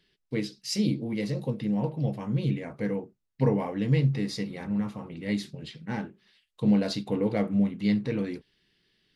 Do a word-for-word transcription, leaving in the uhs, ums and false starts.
Pues sí, hubiesen continuado como familia, pero probablemente serían una familia disfuncional, como la psicóloga muy bien te lo dijo.